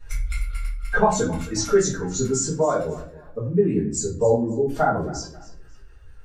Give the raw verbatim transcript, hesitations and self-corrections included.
Cotton is critical to the survival of millions of vulnerable families.